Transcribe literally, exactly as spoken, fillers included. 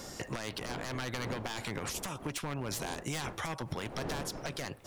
Like, am I going to go back and go, fuck, which one was that? Yeah, probably. But that's, again,